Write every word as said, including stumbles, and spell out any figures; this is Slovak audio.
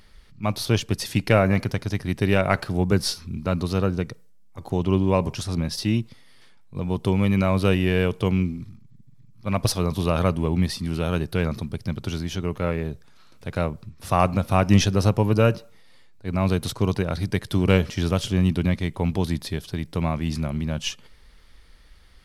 Má to svoje špecifika a nejaké také tie kritériá, ak vôbec dať do zahrady tak akú odrodu alebo čo sa zmestí. Lebo to umenie naozaj je o tom napasovať na tú záhradu a umiestniť ju v záhrade. To je na tom pekné, pretože zvyšok roka je taká fádna, fádnejšia, dá sa povedať. Tak naozaj je to skoro tej architektúre, čiže začleniť do nejakej kompozície, vtedy to má význam. Ináč